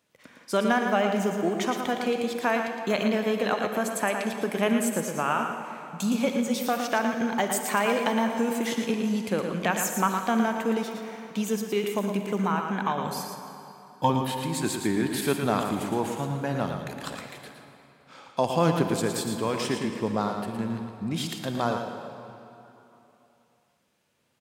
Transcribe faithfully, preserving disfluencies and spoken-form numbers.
sondern weil diese Botschaftertätigkeit ja in der Regel auch etwas zeitlich Begrenztes war. Die hätten sich verstanden als Teil einer höfischen Elite und das macht dann natürlich dieses Bild vom Diplomaten aus. Und dieses Bild wird nach wie vor von Männern geprägt. Auch heute besetzen deutsche Diplomatinnen nicht einmal